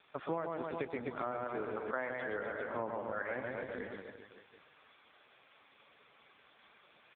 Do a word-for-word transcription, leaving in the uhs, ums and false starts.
Florence is sticking on to the fracture of the Como her ancestors.